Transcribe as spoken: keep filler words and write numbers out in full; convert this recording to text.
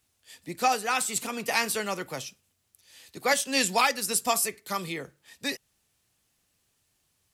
Because Rashi is coming to answer another question. The question is, why does this pasuk come here? The,